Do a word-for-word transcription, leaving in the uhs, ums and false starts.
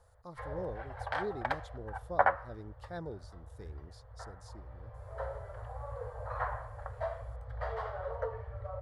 After all, it's really much more fun having camels and things, said Celia.